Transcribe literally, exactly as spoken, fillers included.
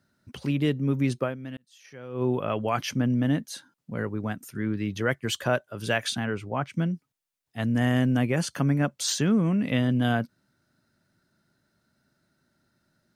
completed Movies by Minutes show, uh, Watchmen Minute, where we went through the director's cut of Zack Snyder's Watchmen. And then I guess coming up soon in uh,